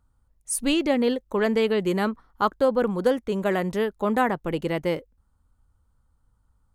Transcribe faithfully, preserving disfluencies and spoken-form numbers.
ஸ்வீடனில், குழந்தைகள் தினம் அக்டோபர் முதல் திங்களன்று கொண்டாடப்படுகிறது.